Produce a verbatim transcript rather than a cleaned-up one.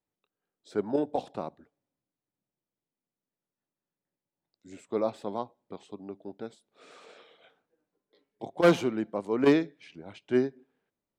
C'est mon portable. Jusque-là, ça va? Personne ne conteste? Pourquoi je ne l'ai pas volé? Je l'ai acheté